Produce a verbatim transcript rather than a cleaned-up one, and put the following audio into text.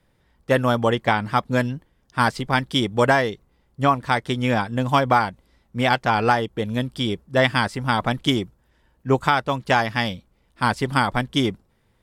แต่หน่วยบริการรับเงินห้าสิบพันกีบบ่ได้ย้อนค่าขี้เหงื่อหนึ่งร้อยบาทมีอัตราไล่เป็นเงินกีบได้ห้าสิบห้าพันกีบลูกค้าต้องจ่ายให้ห้าสิบห้าพันกีบ